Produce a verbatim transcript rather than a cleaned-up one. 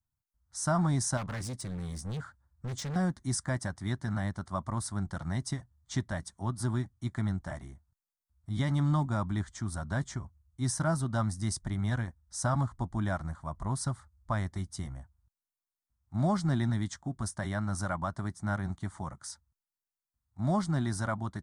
Самые сообразительные из них начинают искать ответы на этот вопрос в интернете, читать отзывы и комментарии. Я немного облегчу задачу и сразу дам здесь примеры самых популярных вопросов по этой теме. Можно ли новичку постоянно зарабатывать на рынке Форекс? Можно ли заработать